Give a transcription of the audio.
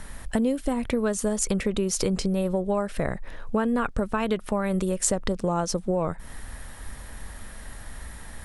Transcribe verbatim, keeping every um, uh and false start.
A new factor was thus introduced into naval warfare, one not provided for in the accepted laws of war.